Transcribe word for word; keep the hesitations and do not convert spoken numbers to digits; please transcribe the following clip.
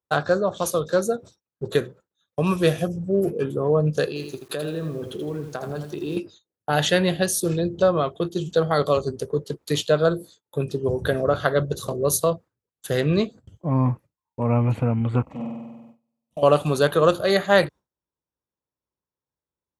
كذا وحصل كذا وكده. هم بيحبوا اللي هو انت ايه تتكلم وتقول انت عملت ايه، عشان يحسوا ان انت ما كنتش بتعمل حاجة غلط، انت كنت بتشتغل، كنت ب- كان وراك حاجات بتخلصها. فاهمني؟ اه، ورا مثلا مذاكرة. وراك مذاكرة، وراك اي حاجة.